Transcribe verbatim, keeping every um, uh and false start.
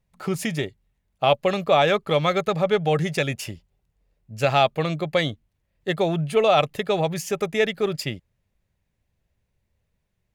ଖୁସି ଯେ ଆପଣଙ୍କ ଆୟ କ୍ରମାଗତ ଭାବେ ବଢ଼ିଚାଲିଛି, ଯାହା ଆପଣଙ୍କ ପାଇଁ ଏକ ଉଜ୍ଜ୍ୱଳ ଆର୍ଥିକ ଭବିଷ୍ୟତ ତିଆରି କରୁଛି।